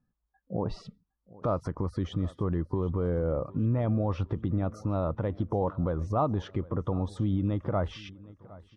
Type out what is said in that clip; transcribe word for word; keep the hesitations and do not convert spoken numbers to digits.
Ось. Та, це класичні історії, коли ви не можете піднятися на третій поверх без задишки, при тому свої найкращі